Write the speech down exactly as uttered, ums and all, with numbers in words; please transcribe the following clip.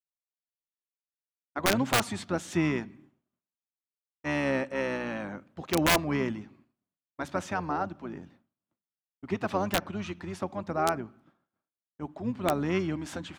Agora, eu não faço isso para ser... É, é, porque eu amo Ele, mas para ser amado por Ele. O que ele está falando é que a cruz de Cristo é o contrário. Eu cumpro a lei, eu me santifico